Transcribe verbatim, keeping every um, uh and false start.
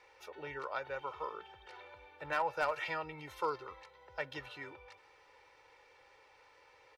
leader I've ever heard. And now, without hounding you further, I give you